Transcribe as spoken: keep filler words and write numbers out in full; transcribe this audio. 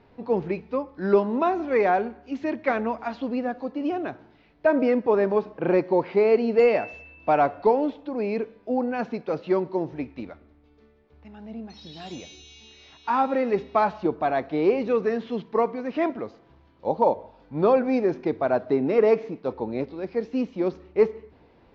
un conflicto lo más real y cercano a su vida cotidiana. También podemos recoger ideas para construir una situación conflictiva de manera imaginaria. Abre el espacio para que ellos den sus propios ejemplos. Ojo, no olvides que para tener éxito con estos ejercicios es